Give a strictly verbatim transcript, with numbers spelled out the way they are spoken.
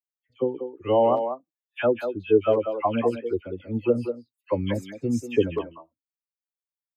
Roa helped to develop comics with an influence from Mexican cinema.